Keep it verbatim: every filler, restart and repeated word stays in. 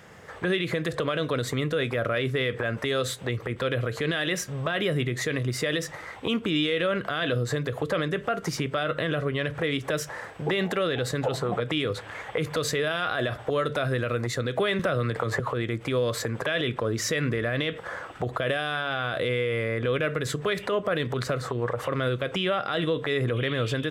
Los dirigentes tomaron conocimiento de que a raíz de planteos de inspectores regionales, varias direcciones liceales impidieron a los docentes justamente participar en las reuniones previstas dentro de los centros educativos. Esto se da a las puertas de la rendición de cuentas, donde el Consejo Directivo Central, el CODICEN de la ANEP, buscará eh, lograr presupuesto para impulsar su reforma educativa, algo que desde los gremios docentes